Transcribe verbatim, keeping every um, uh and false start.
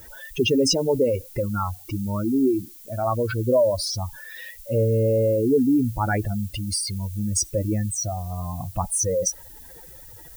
cioè ce le siamo dette un attimo, e lui era la voce grossa, e io lì imparai tantissimo, fu un'esperienza pazzesca.